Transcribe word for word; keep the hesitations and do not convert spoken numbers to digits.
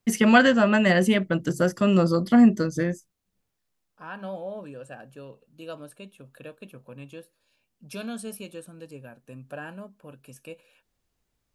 Es que, amor, de todas maneras, si de pronto estás con nosotros, entonces, Ah, no, obvio, o sea, yo, digamos que yo creo que yo con ellos, yo no sé si ellos son de llegar temprano, porque es que